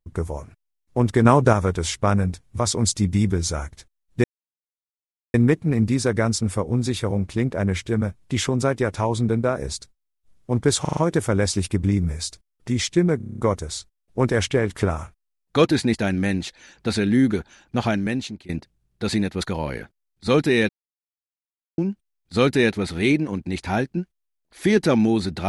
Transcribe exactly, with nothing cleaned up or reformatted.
geworden. Und genau da wird es spannend, was uns die Bibel sagt. Denn mitten in dieser ganzen Verunsicherung klingt eine Stimme, die schon seit Jahrtausenden da ist. Und bis heute verlässlich geblieben ist. Die Stimme Gottes. Und er stellt klar: Gott ist nicht ein Mensch, dass er lüge, noch ein Menschenkind, das ihn etwas gereue. Sollte er tun? Sollte er etwas reden und nicht halten? vierter Mose drei